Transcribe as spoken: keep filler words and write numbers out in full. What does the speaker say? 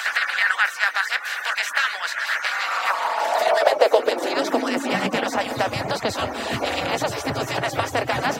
Emiliano García Paje, porque estamos eh, firmemente convencidos, como decía, de que los ayuntamientos, que son eh, esas instituciones más cercanas,